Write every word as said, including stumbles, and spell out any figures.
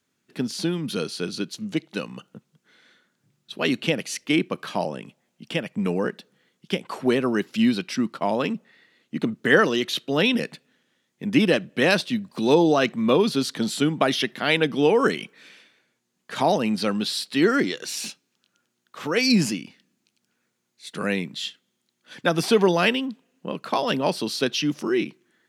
consumes us as its victim. That's why you can't escape a calling. You can't ignore it. You can't quit or refuse a true calling. You can barely explain it. Indeed, at best, you glow like Moses consumed by Shekinah glory. Callings are mysterious, crazy, strange. Now, the silver lining? Well, calling also sets you free.